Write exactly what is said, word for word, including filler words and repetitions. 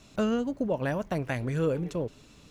เออก็กูบอกแล้วว่าแต่งแต่งไปเหอะมันจบ